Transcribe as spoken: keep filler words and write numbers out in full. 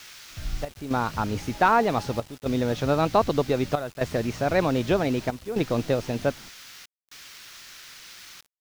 Settima a Miss Italia, ma soprattutto millenovecentottantotto, doppia vittoria al Festival di Sanremo nei giovani, nei campioni, con Teo senza